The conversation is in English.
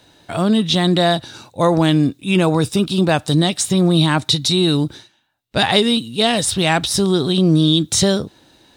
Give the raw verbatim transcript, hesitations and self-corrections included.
our own agenda or when, you know, we're thinking about the next thing we have to do. But I think, yes, we absolutely need to